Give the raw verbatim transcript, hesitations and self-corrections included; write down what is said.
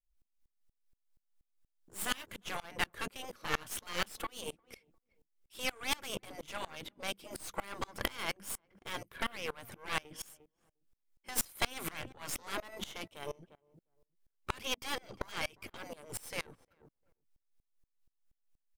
Zach joined a cooking class last week. He really enjoyed making scrambled eggs and curry with rice. His favorite was lemon chicken, but he didn't like onion soup.